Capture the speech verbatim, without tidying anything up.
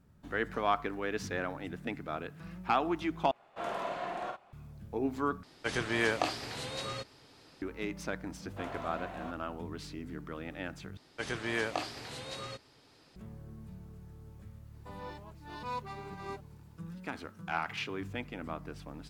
Very provocative way to say it. I want you to think about it. How would you call over? That could be it. You eight seconds to think about it, and then I will receive your brilliant answers. That could be it. You guys are actually thinking about this one. This